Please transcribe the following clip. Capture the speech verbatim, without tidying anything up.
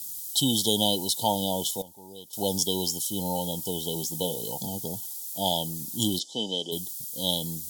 Tuesday night was calling hours for Uncle Rich, Wednesday was the funeral, and then Thursday was the burial. Okay. Um, he was cremated, and